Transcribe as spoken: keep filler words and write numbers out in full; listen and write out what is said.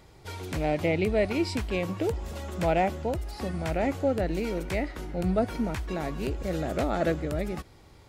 Delivery she came to Morocco. So ಮೊರಾಕೋದಲ್ಲಿ ಇವ್ರಿಗೆ ಒಂಬತ್ತು ಮಕ್ಕಳಾಗಿ ಎಲ್ಲರೂ ಆರೋಗ್ಯವಾಗಿದ್ದಾರೆ.